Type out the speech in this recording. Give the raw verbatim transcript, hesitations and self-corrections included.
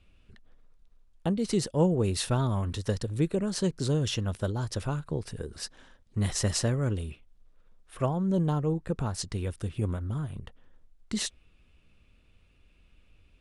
And it is always found that a vigorous exertion of the latter faculties necessarily, from the narrow capacity of the human mind,